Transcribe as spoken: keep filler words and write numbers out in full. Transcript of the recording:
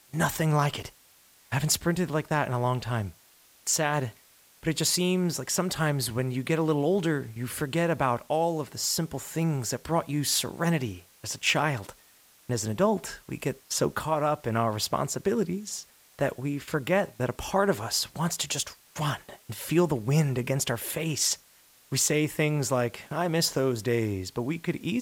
Nothing like it. I haven't sprinted like that in a long time. It's sad, but it just seems like sometimes when you get a little older, you forget about all of the simple things that brought you serenity as a child. And as an adult, we get so caught up in our responsibilities that we forget that a part of us wants to just run and feel the wind against our face. We say things like, I miss those days, but we could easily